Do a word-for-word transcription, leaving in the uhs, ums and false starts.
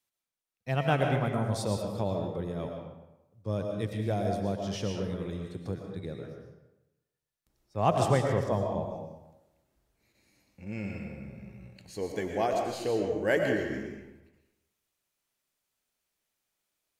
And I'm not going to be my normal self and call everybody out. But if you guys watch the show regularly, you can put it together. So I'm just waiting for a phone call. Mm. So if they watch the show regularly,